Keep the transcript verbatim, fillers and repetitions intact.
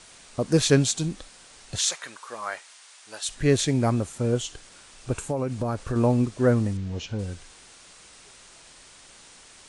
At this instant, a second cry, less piercing than the first, but followed by prolonged groaning, was heard.